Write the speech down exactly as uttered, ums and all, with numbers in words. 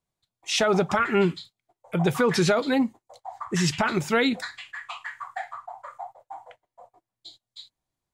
show the pattern of the filters opening. This is pattern three.